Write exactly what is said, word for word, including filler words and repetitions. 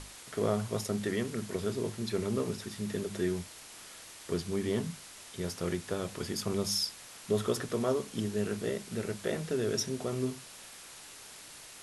que va bastante bien, el proceso va funcionando, me estoy sintiendo, te digo, pues muy bien. Y hasta ahorita, pues sí, son las dos cosas que he tomado. Y de, re- de repente, de vez en cuando,